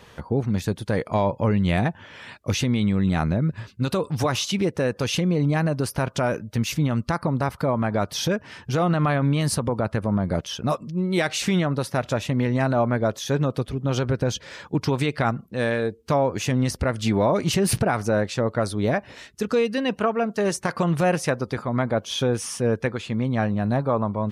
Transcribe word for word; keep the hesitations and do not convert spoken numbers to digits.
myślę tutaj o, o lnie, o siemieniu lnianym, no to właściwie te, to siemię lniane dostarcza tym świniom taką dawkę omega trzy, że one mają mięso bogate w omega trzy. No jak świniom dostarcza siemię lniane omega trzy, no to trudno, żeby też u człowieka to się nie sprawdziło i się sprawdza, jak się okazuje. Tylko jedyny problem to jest ta konwersja do tych omega trzy z tego siemienia lnianego, no bo on